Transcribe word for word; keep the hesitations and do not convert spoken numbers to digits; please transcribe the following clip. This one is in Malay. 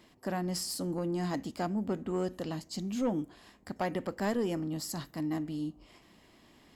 kerana sesungguhnya hati kamu berdua telah cenderung kepada perkara yang menyusahkan Nabi.